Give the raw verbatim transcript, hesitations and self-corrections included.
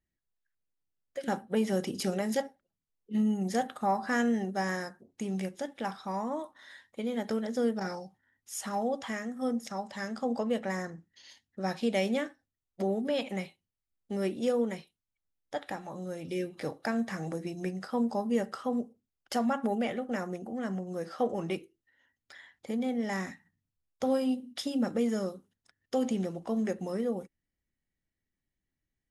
Tức là bây giờ thị trường đang rất ừm, rất khó khăn và tìm việc rất là khó. Thế nên là tôi đã rơi vào sáu tháng, hơn sáu tháng không có việc làm. Và khi đấy nhá, bố mẹ này, người yêu này, tất cả mọi người đều kiểu căng thẳng bởi vì mình không có việc, không, trong mắt bố mẹ lúc nào mình cũng là một người không ổn định. Thế nên là tôi khi mà bây giờ tôi tìm được một công việc mới rồi,